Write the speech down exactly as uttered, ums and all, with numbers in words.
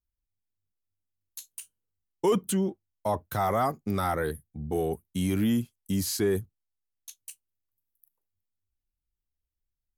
Otu ọkara narị bụ iri ise.